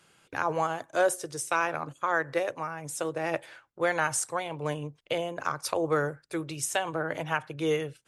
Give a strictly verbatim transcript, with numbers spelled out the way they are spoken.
I want us to decide on hard deadlines so that we're not scrambling in October through December and have to give